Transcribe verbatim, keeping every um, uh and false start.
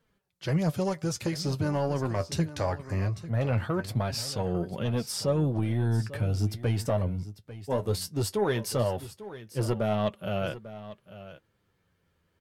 Jamie, I feel like this case has been all over my TikTok, man. Man, it hurts my soul, and it's so weird because it's based on a... Well, the, the story itself is about... Uh,